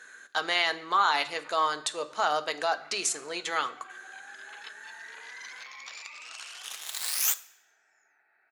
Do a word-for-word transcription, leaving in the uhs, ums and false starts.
A man might have gone to a pub and got decently drunk.